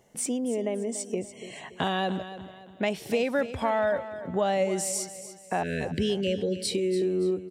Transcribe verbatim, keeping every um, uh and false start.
Seeing you and I miss you. Um, my favorite part was uh, being able to